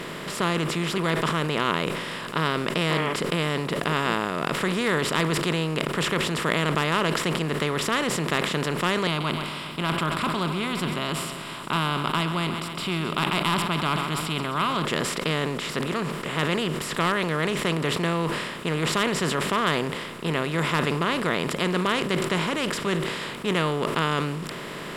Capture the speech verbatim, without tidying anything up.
side. It's usually right behind the eye. Um, and and uh, for years, I was getting prescriptions for antibiotics thinking that they were sinus infections. And finally, I went, you know, after a couple of years of this, um, I went to, I, I asked my doctor to see a neurologist. And she said, you don't have any scarring or anything. There's no, you know, your sinuses are fine. You know, you're having migraines. And the, the, the headaches would, you know, um,